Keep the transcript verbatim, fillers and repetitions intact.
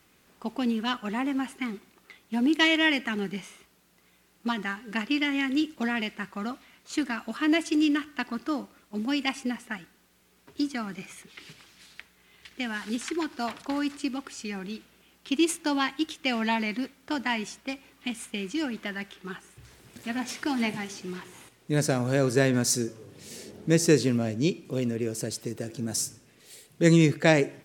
ここにはおられません。よみがえられたのです。まだガリラヤにおられた頃、主がお話になったことを思い出しなさい。以上です。では、西本浩一牧師より、キリストは生きておられると題してメッセージをいただきます。よろしくお願いします。皆さんおはようございます。メッセージの前にお祈りをさせていただきます。恵み深い